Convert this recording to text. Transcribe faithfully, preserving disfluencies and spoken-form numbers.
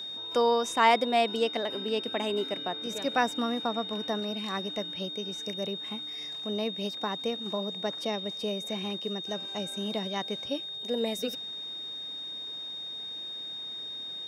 तो शायद मैं बीए बीए की पढ़ाई नहीं कर पाती। जिसके पास मम्मी पापा बहुत अमीर हैं आगे तक भेजते, जिसके गरीब हैं वो नहीं भेज पाते। बहुत बच्चा बच्चे ऐसे हैं कि मतलब ऐसे ही रह जाते थे। मतलब महसूस